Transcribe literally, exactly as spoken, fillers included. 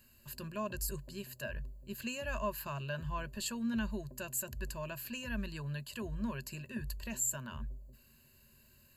Aftonbladets uppgifter. I flera av fallen har personerna hotats att betala flera miljoner kronor till utpressarna.